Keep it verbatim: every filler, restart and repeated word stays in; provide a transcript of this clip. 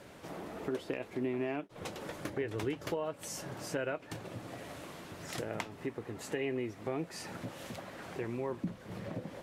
First afternoon out. We have the leak cloths set up so people can stay in these bunks. They're more